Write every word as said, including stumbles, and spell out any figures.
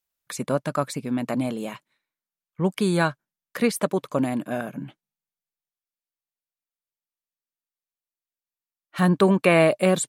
kaksituhattakaksikymmentäneljä. Lukija Krista Putkonen-Örn. Hän tunkee Ers